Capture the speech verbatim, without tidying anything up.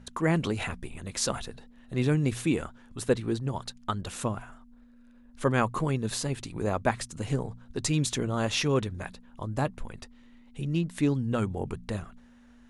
grandly happy and excited, and his only fear was that he was not under fire. From our coign of safety with our backs to the hill, the teamster and I assured him that, on that point, he need feel no morbid doubt.